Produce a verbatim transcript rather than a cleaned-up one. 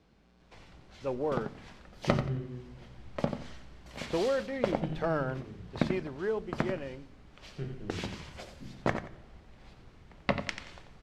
the word. So where do you turn to see the real beginning